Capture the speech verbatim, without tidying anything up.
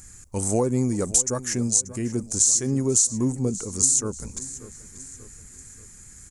Avoiding the obstructions gave it the sinuous movement of a serpent.